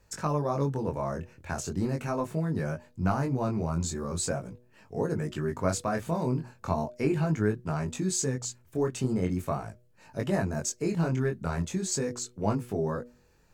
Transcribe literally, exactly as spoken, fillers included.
Colorado Boulevard, Pasadena, California, nine one one zero seven. Or to make your request by phone, call eight hundred, nine two six, one four eight five. Again, that's eight hundred, nine two six, one four